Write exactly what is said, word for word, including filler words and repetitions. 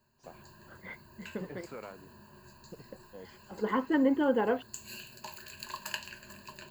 صح. ايه السرعة دي؟ ماشي. اصل حاسه ان انت ما تعرفش